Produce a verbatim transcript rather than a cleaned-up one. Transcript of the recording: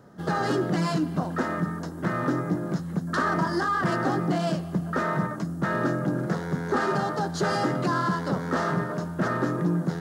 In tempo a ballare con te, quando t'ho cercato